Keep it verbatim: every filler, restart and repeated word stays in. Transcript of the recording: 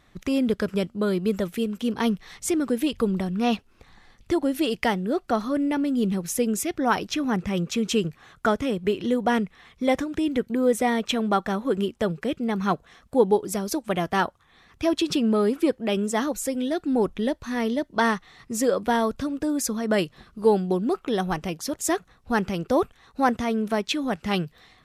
Đầu tiên được cập nhật bởi biên tập viên Kim Anh. Xin mời quý vị cùng đón nghe. Thưa quý vị, cả nước có hơn năm mươi nghìn học sinh xếp loại chưa hoàn thành chương trình, có thể bị lưu ban, là thông tin được đưa ra trong báo cáo hội nghị tổng kết năm học của Bộ Giáo dục và Đào tạo. Theo chương trình mới, việc đánh giá học sinh lớp một, lớp hai, lớp ba dựa vào thông tư số hai mươi bảy gồm bốn mức là hoàn thành xuất sắc, hoàn thành tốt, hoàn thành và chưa hoàn thành.